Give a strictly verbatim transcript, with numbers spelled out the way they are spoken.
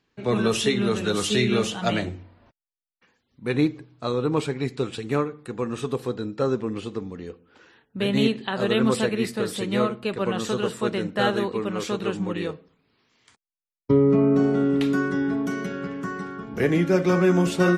por los siglos de los siglos. Amén. Venid, adoremos a Cristo el Señor, que por nosotros fue tentado y por nosotros murió. Venid, adoremos a Cristo el Señor, que por nosotros fue tentado y por nosotros murió. Venid, aclamemos al